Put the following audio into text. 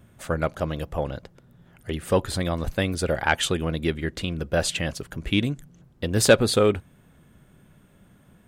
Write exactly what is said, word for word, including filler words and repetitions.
for an upcoming opponent? Are you focusing on the things that are actually going to give your team the best chance of competing? In this episode,